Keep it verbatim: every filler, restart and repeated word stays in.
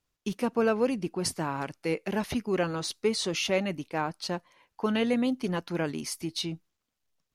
I capolavori di questa arte raffigurano spesso scene di caccia con elementi naturalistici.